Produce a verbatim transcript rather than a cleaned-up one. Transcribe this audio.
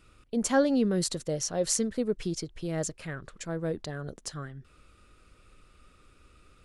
In telling you most of this, I have simply repeated Pierre's account, which I wrote down at the time.